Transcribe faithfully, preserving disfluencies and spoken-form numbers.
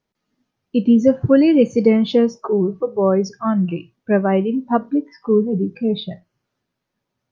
It is a fully residential school for boys only, providing public school education.